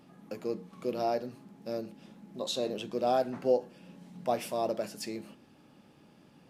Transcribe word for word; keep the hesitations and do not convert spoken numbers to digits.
a good good hiding, and I'm not saying it was a good hiding, but by far a better team.